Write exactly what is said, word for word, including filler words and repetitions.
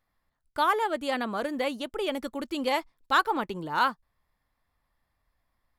காலாவதியான மருந்த எப்படி எனக்கு குடுத்தீங்க, பாக்க மாட்டீங்களா?